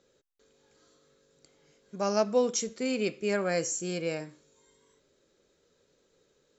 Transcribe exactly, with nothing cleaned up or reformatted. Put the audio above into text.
балабол четыре первая серия